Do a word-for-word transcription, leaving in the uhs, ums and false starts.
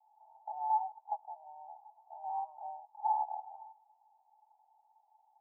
in the last couple of years, you know, I'm very proud of him.